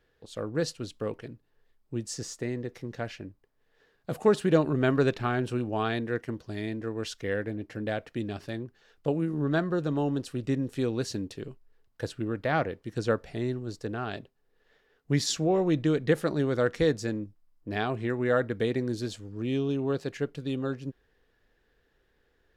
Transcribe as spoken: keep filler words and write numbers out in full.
So our wrist was broken. We'd sustained a concussion. Of course, we don't remember the times we whined or complained or were scared and it turned out to be nothing, but we remember the moments we didn't feel listened to because we were doubted, because our pain was denied. We swore we'd do it differently with our kids, and now here we are debating, is this really worth a trip to the emergency?